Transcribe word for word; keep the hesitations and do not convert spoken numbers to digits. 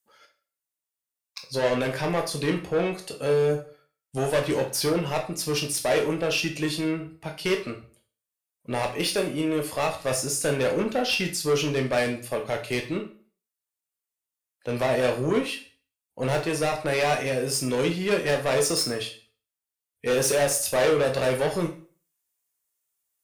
So, und dann kam man zu dem Punkt, äh, wo wir die Option hatten zwischen zwei unterschiedlichen Paketen. Und da habe ich dann ihn gefragt, was ist denn der Unterschied zwischen den beiden Paketen? Dann war er ruhig und hat gesagt, naja, er ist neu hier, er weiß es nicht. Er ist erst zwei oder drei Wochen